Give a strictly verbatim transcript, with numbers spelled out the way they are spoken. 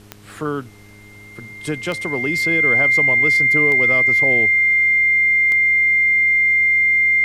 for, for to, just to release it or have someone listen to it without this whole